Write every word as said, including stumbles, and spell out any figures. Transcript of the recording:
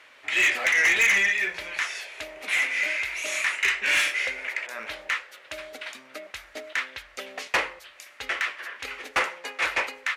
Geez, I can really... And...